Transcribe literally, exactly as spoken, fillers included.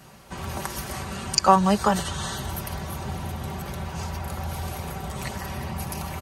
กองไว้ก่อน